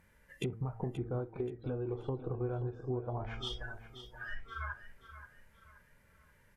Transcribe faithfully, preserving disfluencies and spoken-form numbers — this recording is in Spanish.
es más complicada que la de los otros grandes guacamayos.